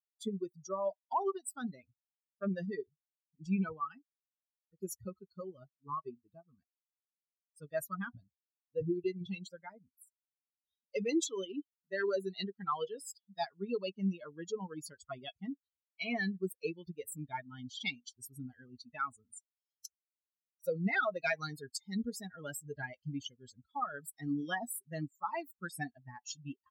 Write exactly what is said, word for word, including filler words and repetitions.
to withdraw all of its funding from the W H O. Do you know why? Because Coca-Cola lobbied the government. So guess what happened? The W H O didn't change their guidance. Eventually, there was an endocrinologist that reawakened the original research by Yudkin and was able to get some guidelines changed. This was in the early two thousands. So now the guidelines are ten percent or less of the diet can be sugars and carbs, and less than five percent of that should be